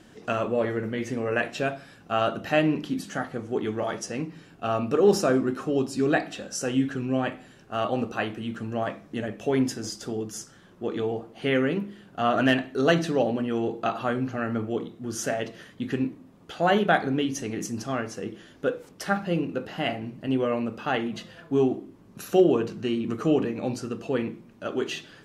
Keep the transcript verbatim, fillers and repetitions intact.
uh, while you're in a meeting or a lecture. Uh, the pen keeps track of what you're writing, um, but also records your lecture. So you can write uh, on the paper, you can write you know, pointers towards what you're hearing, uh, and then later on when you're at home trying to remember what was said, you can play back the meeting in its entirety, but tapping the pen anywhere on the page will forward the recording onto the point at which